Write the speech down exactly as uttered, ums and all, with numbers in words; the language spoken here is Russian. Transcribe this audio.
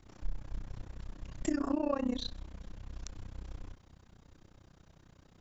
Ты гонишь.